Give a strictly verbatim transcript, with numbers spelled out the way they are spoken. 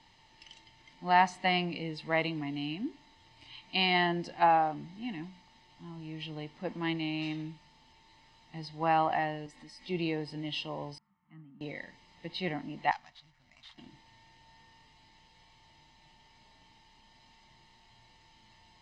Last thing is writing my name. And, um, you know, I'll usually put my name as well as the studio's initials and the year. But you don't need that much information.